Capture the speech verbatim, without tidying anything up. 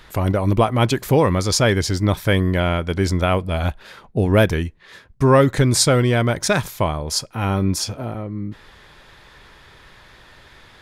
Find it on the Blackmagic forum. As I say, this is nothing uh, that isn't out there already. Broken Sony M X F files, and um,